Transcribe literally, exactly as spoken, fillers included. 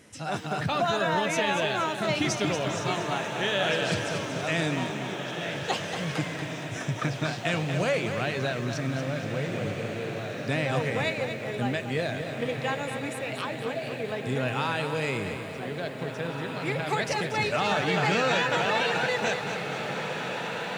Conqueror, we'll say that. Conquistador. Yeah. And and Way, right? Is that what we're saying that right? Way, way, way. Dang, no, okay. Way, like, met, yeah. McDonald's, we say, I Way. Like, you're like, I Way. So you got Cortez. You're, you're Cortez Way. Oh, you good, bro.